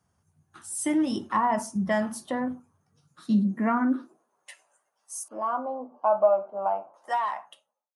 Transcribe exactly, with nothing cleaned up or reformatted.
Silly ass Dunster, he grunt, slamming about like that.